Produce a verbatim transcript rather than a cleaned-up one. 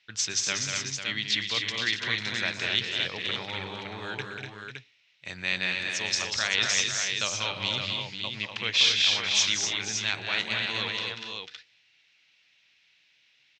system. Maybe you book three appointments that day. You open a little word, and then it's a little surprise. That'll help me. Help me push. I want to see what was in that white envelope.